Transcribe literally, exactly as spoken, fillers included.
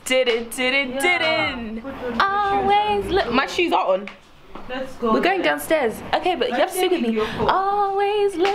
Didn't, didn't, yeah. didn't. Always look. My shoes are on. Let's go. We're going downstairs. Okay, but you have to sit with me. Always look.